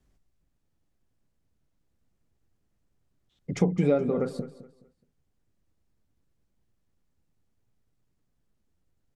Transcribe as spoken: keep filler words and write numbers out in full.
Çok güzeldi orası.